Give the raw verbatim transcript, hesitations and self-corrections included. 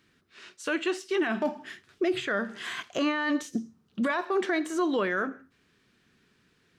So just, you know, make sure. And Rathbone trains as a lawyer.